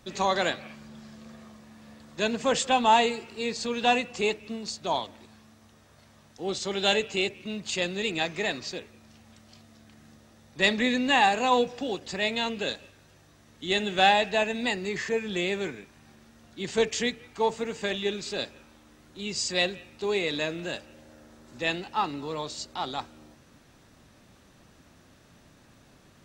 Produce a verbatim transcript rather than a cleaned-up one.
Deltagare. Den första maj är solidaritetens dag, och solidariteten känner inga gränser. Den blir nära och påträngande i en värld där människor lever i förtryck och förföljelse, i svält och elände. Den angår oss alla.